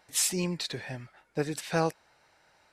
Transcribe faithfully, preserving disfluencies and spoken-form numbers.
It seemed to him that it felt